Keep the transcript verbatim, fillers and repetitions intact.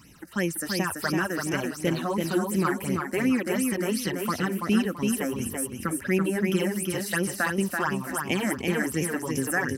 Place to shop from Mother's Day, then Whole Foods Market. They're your destination for unbeatable savings, from premium gifts to show-stopping flowers and irresistible desserts.